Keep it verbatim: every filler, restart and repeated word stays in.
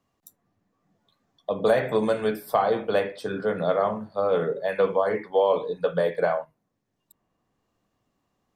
A black woman with five black children around her and a white wall in the background.